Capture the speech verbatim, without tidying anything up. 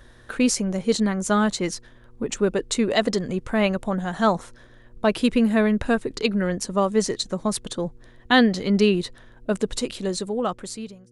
increasing the hidden anxieties which were but too evidently preying upon her health, by keeping her in perfect ignorance of our visit to the hospital, and, indeed, of the particulars of all our proceedings.